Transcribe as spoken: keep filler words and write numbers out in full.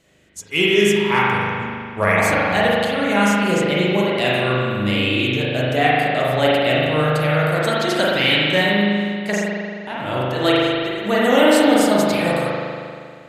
It is happening right so, now. Out of curiosity, has anyone ever made a deck of, like, Emperor tarot cards? Like, just a fan thing? Because, I don't know, like, whenever someone sells tarot cards,